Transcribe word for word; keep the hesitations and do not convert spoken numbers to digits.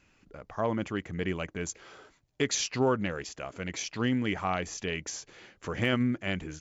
a parliamentary committee like this. Extraordinary stuff and extremely high stakes for him and his